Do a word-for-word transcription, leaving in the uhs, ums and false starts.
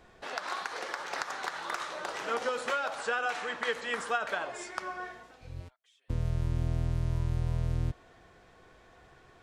No Coast Reps, shout out three P F D and Slap Battles.